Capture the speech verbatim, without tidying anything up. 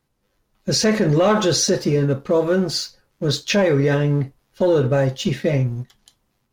The second largest city in the province was Chaoyang, followed by Chifeng.